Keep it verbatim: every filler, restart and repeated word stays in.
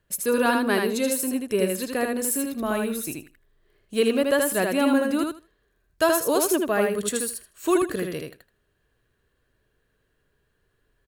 اس دوران منیجر سٕنٛدِ تیزرٕ کرنہٕ سۭتۍ مایوسی ییٚلہ مےٚ تس رد عمل دیُت۔ تس اوس نہٕ پے بہٕ چھُس فوڈ کرٹک۔